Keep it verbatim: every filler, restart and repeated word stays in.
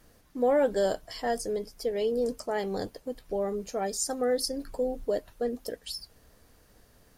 Moraga has a Mediterranean climate with warm, dry summers and cool, wet winters.